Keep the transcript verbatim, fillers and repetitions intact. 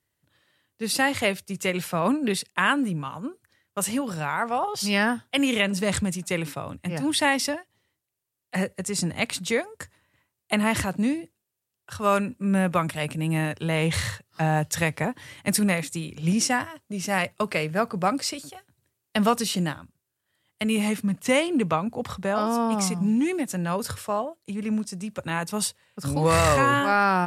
Dus zij geeft die telefoon dus aan die man, wat heel raar was. Ja. En die rent weg met die telefoon. En ja. toen zei ze, het is een ex-junk en hij gaat nu gewoon mijn bankrekeningen leeg uh, trekken. En toen heeft die Lisa, die zei, oké, okay, welke bank zit je? En wat is je naam? En die heeft meteen de bank opgebeld. Oh. Ik zit nu met een noodgeval. Jullie moeten die... Nou, het was het gewoon wow.